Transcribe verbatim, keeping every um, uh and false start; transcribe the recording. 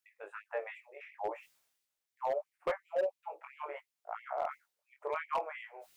até mesmo de shows. Então foi muito um trio ali, ah, muito legal mesmo.